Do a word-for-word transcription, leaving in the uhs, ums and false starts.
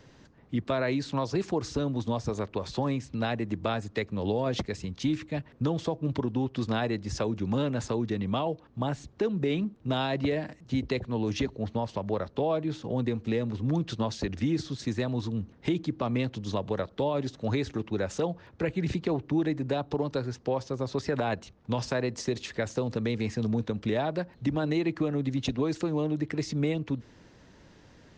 E para isso nós reforçamos nossas atuações na área de base tecnológica, científica, não só com produtos na área de saúde humana, saúde animal, mas também na área de tecnologia com os nossos laboratórios, onde ampliamos muitos nossos serviços, fizemos um reequipamento dos laboratórios com reestruturação para que ele fique à altura de dar prontas respostas à sociedade. Nossa área de certificação também vem sendo muito ampliada, de maneira que o ano de vinte e dois foi um ano de crescimento.